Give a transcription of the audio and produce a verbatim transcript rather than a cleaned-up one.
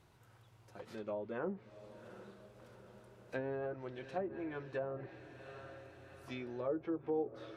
Tighten it all down. And when you're tightening them down, the larger bolt